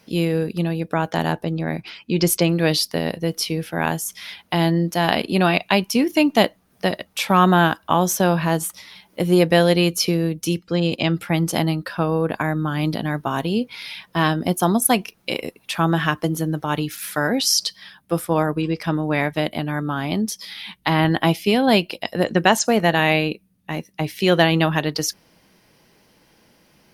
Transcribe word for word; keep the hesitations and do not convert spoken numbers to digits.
You, you know, you brought that up and you're, you distinguished the the two for us. And, uh, you know, I, I do think that the trauma also has the ability to deeply imprint and encode our mind and our body. Um, it's almost like it, trauma happens in the body first before we become aware of it in our mind. And I feel like the, the best way that I, I, I feel that I know how to describe